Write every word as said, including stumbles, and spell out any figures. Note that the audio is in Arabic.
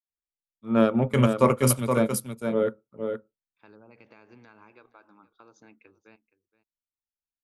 ن ممكن ن نختار ممكن قسم نختار تاني، قسم إيه تاني، رأيك؟ إيه رأيك؟ خلّي بالك أنت عازمني على حاجة بعد ما نخلّص أنا الكسبان.